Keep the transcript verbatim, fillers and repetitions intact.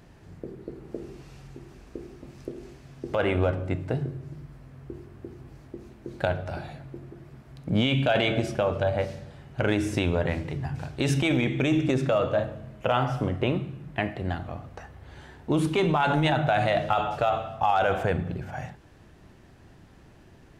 परिवर्तित करता है। ये कार्य किसका होता है? रिसीवर एंटीना का। इसके विपरीत किसका होता है? ट्रांसमिटिंग एंटीना का होता है। उसके बाद में आता है आपका आरएफ एम्पलीफायर।